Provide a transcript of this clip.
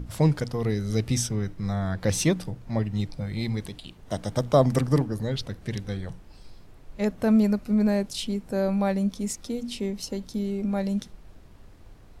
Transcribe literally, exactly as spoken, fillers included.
фон, который записывает на кассету магнитную, и мы такие та-та-та-там друг друга, знаешь, так передаем. Это мне напоминает чьи-то маленькие скетчи, всякие маленькие